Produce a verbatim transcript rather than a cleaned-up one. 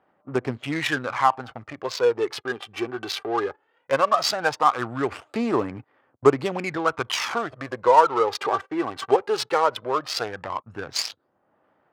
the confusion that happens when people say they experience gender dysphoria. And I'm not saying that's not a real feeling, but again, we need to let the truth be the guardrails to our feelings. What does God's word say about this?